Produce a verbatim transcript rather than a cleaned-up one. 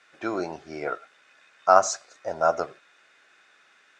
doing here? asked another.